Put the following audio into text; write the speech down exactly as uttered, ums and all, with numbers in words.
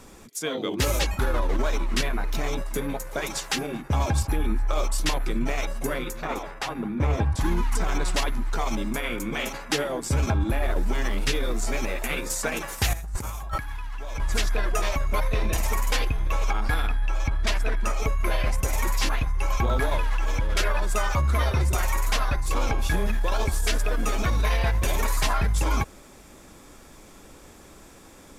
Hold up, girl, wait, man, I can't feel my face. Room all steamed up, smoking that great. Hey, I'm the man two times, that's why you call me main man. Girls in the lab wearing heels and it ain't safe. Touch that red button, that's a fake. Uh-huh. Pass that purple flash, that's the drink. Whoa, whoa. Girls all colors like a cartoon. Both system in the lab and a cartoon.